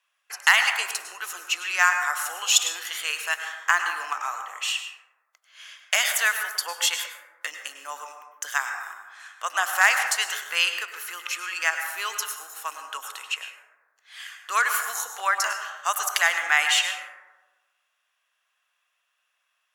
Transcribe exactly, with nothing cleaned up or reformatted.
Uiteindelijk heeft de moeder van Julia haar volle steun gegeven aan de jonge ouders. Echter voltrok zich een enorm drama. Want na vijfentwintig weken beviel Julia veel te vroeg van een dochtertje. Door de vroeggeboorte had het kleine meisje